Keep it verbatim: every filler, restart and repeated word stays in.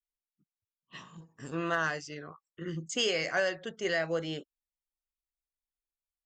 Immagino. Sì, e, allora, tutti i lavori